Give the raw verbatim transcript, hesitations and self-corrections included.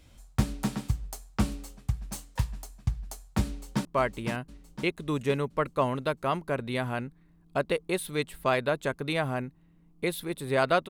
ਪਾਰਟੀਆਂ ਇੱਕ ਦੂਜੇ ਨੂੰ ਭੜਕਾਉਣ ਦਾ ਕੰਮ ਕਰਦੀਆਂ ਹਨ ਅਤੇ ਇਸ ਵਿੱਚ ਫਾਇਦਾ ਚੱਕਦੀਆਂ ਹਨ। ਇਸ ਵਿੱਚ ਜ਼ਿਆਦਾ